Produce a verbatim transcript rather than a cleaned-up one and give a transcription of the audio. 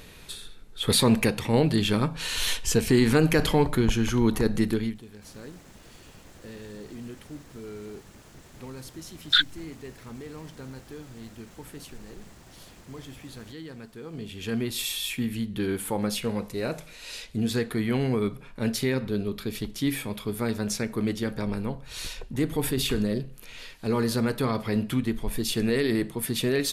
soixante-quatre ans déjà. Ça fait vingt-quatre ans que je joue au Théâtre des Deux Rives de Versailles. Euh, une troupe euh, dont la spécificité est d'être un mélange d'amateurs et de professionnels. Moi, je suis un vieil amateur, mais je n'ai jamais suivi de formation en théâtre. Et nous accueillons euh, un tiers de notre effectif, entre vingt et vingt-cinq comédiens permanents, des professionnels. Alors, les amateurs apprennent tout des professionnels, et les professionnels